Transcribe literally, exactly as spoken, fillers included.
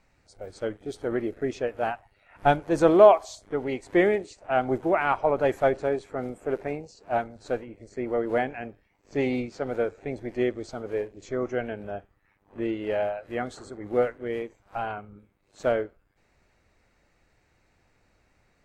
So, so just to really appreciate that. Um, there's a lot that we experienced. Um, we've brought our holiday photos from Philippines um, so that you can see where we went and see some of the things we did with some of the, the children and the the, uh, the youngsters that we worked with. Um, so